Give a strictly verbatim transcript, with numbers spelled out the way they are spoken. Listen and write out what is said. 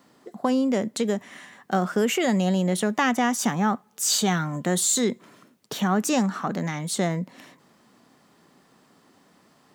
婚姻的这个呃合适的年龄的时候，大家想要抢的是条件好的男生。